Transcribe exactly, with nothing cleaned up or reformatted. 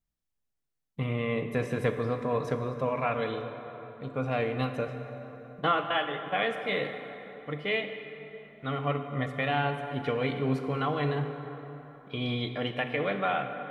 Eh, entonces se puso todo, se puso todo raro el, el cosa de adivinanzas. No, dale, ¿sabes qué? ¿Por qué no mejor me esperas y yo voy y busco una buena? Y ahorita que vuelva,